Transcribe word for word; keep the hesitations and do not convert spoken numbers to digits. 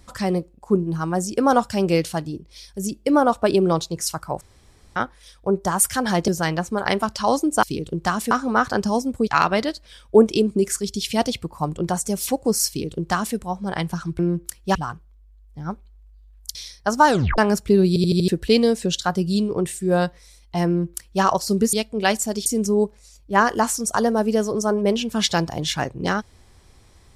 keine Kunden haben, weil sie immer noch kein Geld verdienen, weil sie immer noch bei ihrem Launch nichts verkaufen. Ja? Und das kann halt sein, dass man einfach tausend Sachen fehlt und dafür Sachen macht, an tausend Projekten arbeitet und eben nichts richtig fertig bekommt und dass der Fokus fehlt. Und dafür braucht man einfach einen ja, Plan. Ja? Das war ein langes Plädoyer für Pläne, für Strategien und für ähm, ja auch so ein bisschen gleichzeitig sind so, ja, lasst uns alle mal wieder so unseren Menschenverstand einschalten, ja.